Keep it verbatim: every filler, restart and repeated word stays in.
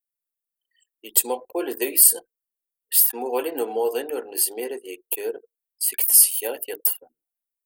Yettmuqul deg-s s tmuɣli n umuḍin ur nezmir ad yekker seg tesga i t-yeṭṭfen.